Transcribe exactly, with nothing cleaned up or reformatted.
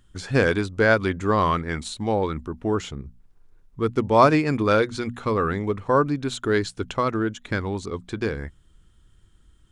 His head is badly drawn and small in proportion, but the body and legs and coloring would hardly disgrace the Totteridge kennels of today.